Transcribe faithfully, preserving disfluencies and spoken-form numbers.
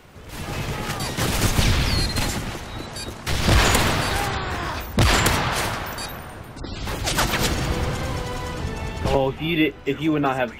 Oh, if you did, if you would not have